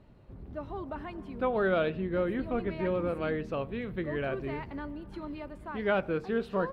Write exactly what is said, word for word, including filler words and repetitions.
The hole behind you. Don't worry about it, Hugo. You fucking deal with that by yourself. You can figure it out, dude. And I'll meet you on the other side. You got this. You're a smart